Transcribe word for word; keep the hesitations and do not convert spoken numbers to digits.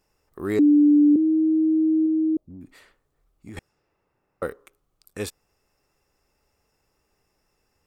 real. You work. It's